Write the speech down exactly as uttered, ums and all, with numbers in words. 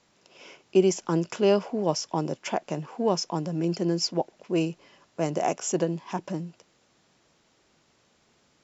it is unclear who was on the track and who was on the maintenance walkway when the accident happened